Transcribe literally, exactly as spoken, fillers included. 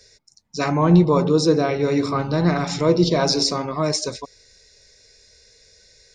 زمانی با دزد دریایی خواندن افرادی که از رسانهها استفاده